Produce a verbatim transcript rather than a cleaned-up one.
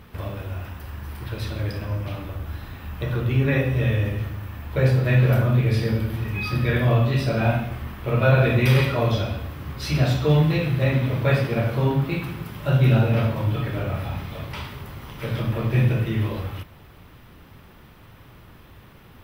della situazione che stiamo parlando. Ecco, dire eh, questo dentro i racconti che sentiremo oggi sarà provare a vedere cosa si nasconde dentro questi racconti al di là del racconto che verrà fatto. Questo è un po' il tentativo